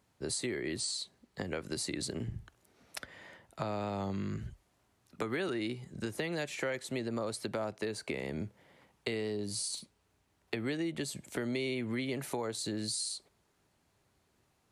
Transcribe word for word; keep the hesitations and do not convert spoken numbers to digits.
the series and of the season. Um, but really, the thing that strikes me the most about this game is it really just, for me, reinforces